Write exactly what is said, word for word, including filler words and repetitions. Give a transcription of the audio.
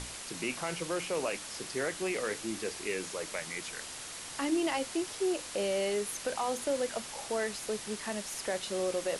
to be controversial, like satirically, or if he just is like by nature? I mean, I think he is, but also like, of course, like we kind of stretch a little bit